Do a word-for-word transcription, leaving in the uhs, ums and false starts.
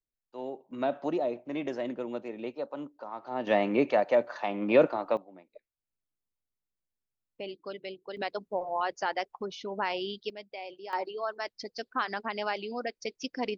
तो मैं पूरी आइटनरी डिज़ाइन करूँगा तेरे लिए कि अपन कहाँ-कहाँ जाएँगे, क्या-क्या खाएँगे और कहाँ-कहाँ घूमेंगे। बिल्कुल बिल्कुल, मैं तो बहुत ज्यादा खुश हूँ भाई कि मैं दिल्ली आ रही हूँ और मैं अच्छा अच्छा खाना खाने वाली हूँ और अच्छी अच्छी